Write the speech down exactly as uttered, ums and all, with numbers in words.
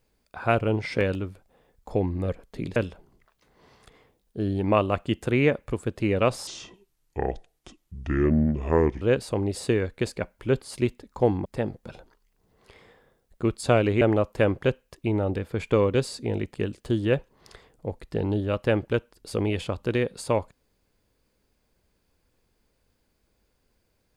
Herren själv kommer till El. I Malaki tre profeteras att den Herre som ni söker ska plötsligt komma till tempel. Guds härlighet lämnat templet innan det förstördes enligt Gel tio, och det nya templet som ersatte det sak